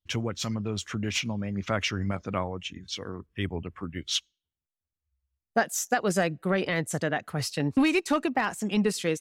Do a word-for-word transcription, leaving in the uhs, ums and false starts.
to what some of those traditional manufacturing methodologies are able to produce. That's, that was a great answer to that question. We did talk about some industries.